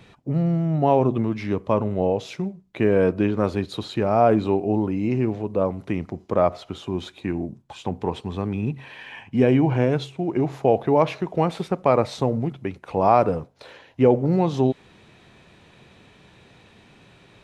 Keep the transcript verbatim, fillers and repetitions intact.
Uma hora do meu dia para um ócio, que é desde nas redes sociais ou, ou ler, eu vou dar um tempo para as pessoas que eu- que estão próximas a mim. E aí o resto eu foco. Eu acho que com essa separação muito bem clara e algumas